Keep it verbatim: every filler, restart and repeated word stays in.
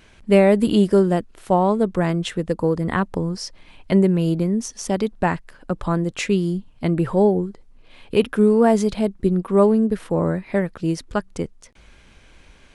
There the eagle let fall the branch with the golden apples, and the maidens set it back upon the tree, and behold, it grew as it had been growing before Heracles plucked it.